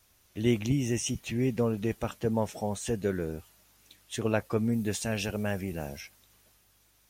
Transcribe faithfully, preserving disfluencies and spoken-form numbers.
L'église est située dans le département français de l'Eure, sur la commune de Saint-Germain-Village.